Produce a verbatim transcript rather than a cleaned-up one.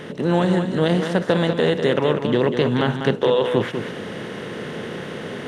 no es, no es exactamente de terror, que yo creo que es más que todo sus